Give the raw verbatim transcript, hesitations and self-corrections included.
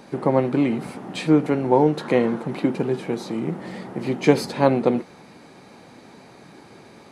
The common belief, children won't gain computer literacy if you just hand them